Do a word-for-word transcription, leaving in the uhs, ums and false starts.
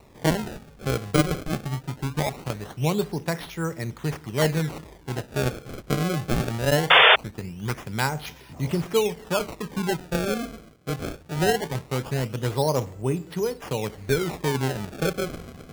and the this wonderful texture and crispy legend with a full you can mix and match. You can still substitute the foam with a little bit of protein, but there's a lot of weight to it, so it's very stable and perfect.